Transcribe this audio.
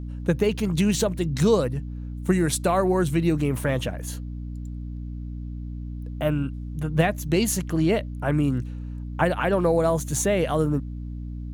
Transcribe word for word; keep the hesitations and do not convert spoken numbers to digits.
that they can do something good for your Star Wars video game franchise. And th- that's basically it. I mean, I, I don't know what else to say other than